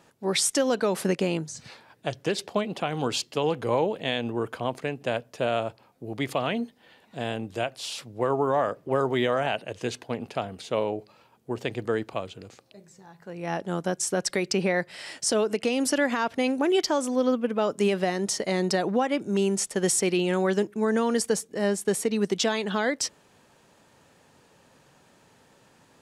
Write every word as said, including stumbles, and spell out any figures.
We're still a go for the games. At this point in time, we're still a go, and we're confident that uh, we'll be fine. And that's where we are, where we are at at this point in time. So we're thinking very positive. Exactly. Yeah. No, that's that's great to hear. So the games that are happening, why don't you tell us a little bit about the event and uh, what it means to the city? You know, we're the, we're known as the as the city with the giant heart.